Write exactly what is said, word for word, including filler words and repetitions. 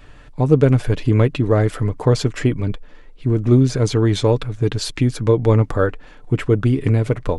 All the benefit he might derive from a course of treatment he would lose as a result of the disputes about Bonaparte, which would be inevitable.